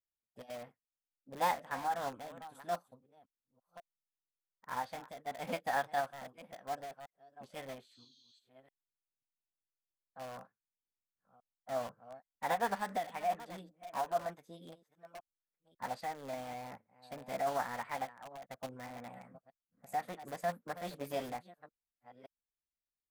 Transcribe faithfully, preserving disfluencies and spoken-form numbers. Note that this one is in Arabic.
ياه! لا تحمرهم ايه بتسلخهم عشان تقدر ايه تقرطفهم برضه مش الريش. اه اه انا بقى بحضر الحاجات دي عقبال ما انت تيجي علشان آه، عشان تروق على حالك تاكل معانا يعني. بس مفيش بس مفيش بزلة.